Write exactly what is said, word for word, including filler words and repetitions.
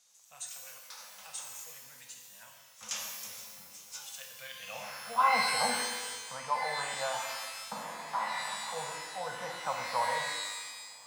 That's coming up. That's all fully riveted now. Let's take the boot lid off. Wow, John. We got all the uh, all the all the disc covers on it.